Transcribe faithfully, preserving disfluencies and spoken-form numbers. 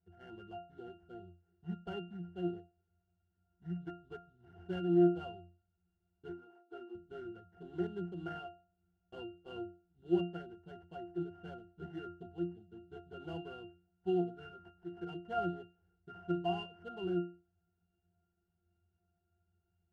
hammered like you ain't seen. You think you've seen it. You, but you're seven years old. There's a, there's a, there's a tremendous amount of, of warfare that takes place in the seventh, the year of completion, the, the, the number of fools that are in the six. And I'm telling you, the symbol, symbolism